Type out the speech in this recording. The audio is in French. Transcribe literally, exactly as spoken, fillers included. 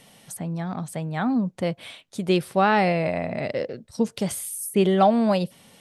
enseignants, enseignantes qui, des fois, euh, trouvent que c'est long et